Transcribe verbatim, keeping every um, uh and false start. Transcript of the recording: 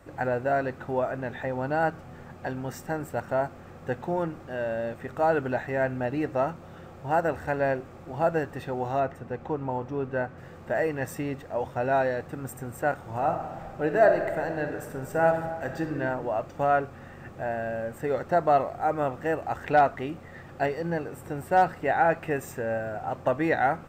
على ذلك هو أن الحيوانات المستنسخة تكون في غالب الأحيان مريضة، وهذا الخلل وهذا التشوهات ستكون موجودة في أي نسيج أو خلايا يتم استنساخها، ولذلك فإن الاستنساخ أجنة وأطفال سيعتبر أمر غير أخلاقي، أي أن الاستنساخ يعاكس الطبيعة